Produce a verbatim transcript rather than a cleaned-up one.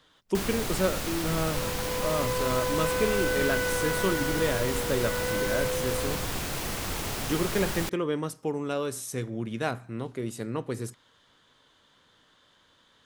¿Tú crees, o sea, la, ah, o sea, más que el, el acceso libre a esta y la facilidad de acceso, yo creo que la gente lo ve más por un lado de seguridad, ¿no? Que dicen, no, pues es